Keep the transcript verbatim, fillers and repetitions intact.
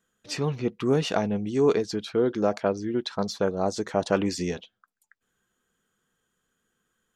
Die Reaktion wird durch eine Myoacetylglycosyltransferase katalysiert.